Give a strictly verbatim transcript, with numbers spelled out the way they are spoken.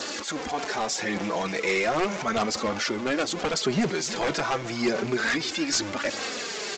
zu Podcast Helden on Air. Mein Name ist Gordon Schönmelder. Super, dass du hier bist. Heute haben wir ein richtiges Brett.